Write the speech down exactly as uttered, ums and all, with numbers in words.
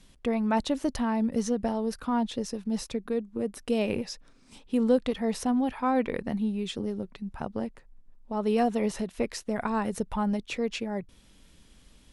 During much of the time Isabel was conscious of Mister Goodwood's gaze, he looked at her somewhat harder than he usually looked in public, while the others had fixed their eyes upon the churchyard.